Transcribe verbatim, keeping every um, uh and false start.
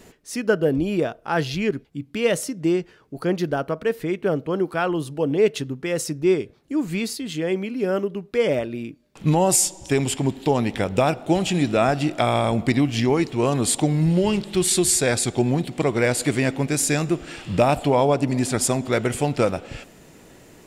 Cidadania, Agir e P S D, o candidato a prefeito é Antônio Carlos Bonetti, do P S D, e o vice Jean Emiliano, do P L. Nós temos como tônica dar continuidade a um período de oito anos com muito sucesso, com muito progresso que vem acontecendo da atual administração Kleber Fontana.